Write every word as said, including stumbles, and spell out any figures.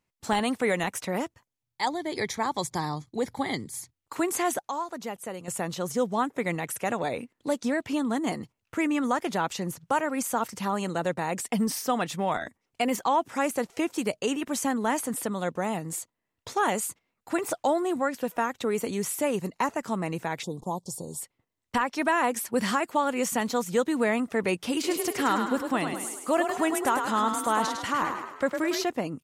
Planning for your next trip? Elevate your travel style with Quince. Quince has all the jet-setting essentials you'll want for your next getaway, like European linen, premium luggage options, buttery soft Italian leather bags, and so much more. And is all priced at fifty to eighty percent less than similar brands. Plus, Quince only works with factories that use safe and ethical manufacturing practices. Pack your bags with high-quality essentials you'll be wearing for vacations to come with Quince. Go to quince dot com slash pack for free shipping